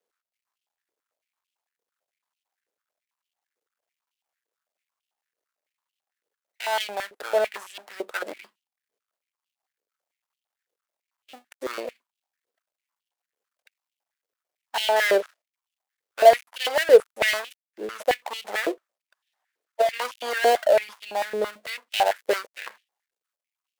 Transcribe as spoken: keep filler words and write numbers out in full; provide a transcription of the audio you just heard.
Ay, no, pero la que se siente su padre. Sí. A ver, la estrella de Fry, Lisa Kudrow, fue elegida originalmente para Faker.